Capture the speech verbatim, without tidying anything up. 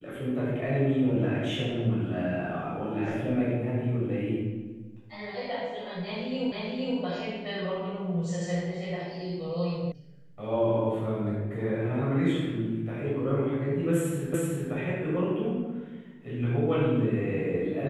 الافلام بتاعتك انمي ولا اكشن ولا ولا افلام اجنبي ولا ايه؟ انا بحب افلام اجنبي وبحب برضو المسلسلات اللي فيها تحقيق الجرايم دي. اه اه فاهمك. انا انا ماليش في ال- في تحقيق الجرائم والحاجات دي، بس بس بحب برضو اللي هو ال-